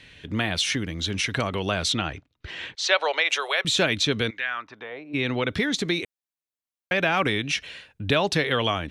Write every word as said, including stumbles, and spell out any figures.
Mass shootings in Chicago last night. Several major websites have been down today in what appears to be an outage. Delta Airlines